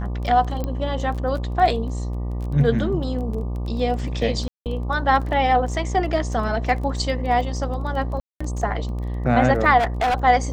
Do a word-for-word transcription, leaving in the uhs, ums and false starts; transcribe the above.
ela tá indo viajar pra outro país no uhum. domingo. E eu fiquei okay. de mandar pra ela, sem ser ligação. Ela quer curtir a viagem, eu só vou mandar com mensagem. Claro. Mas, a cara, ela parece